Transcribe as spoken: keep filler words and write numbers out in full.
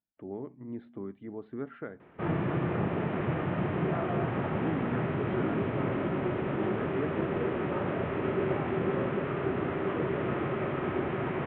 то не стоит его совершать.